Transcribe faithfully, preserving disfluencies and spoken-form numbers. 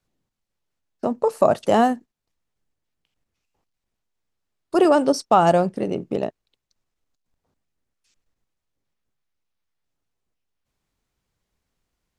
Sono un po' forte, eh? Pure quando sparo, incredibile.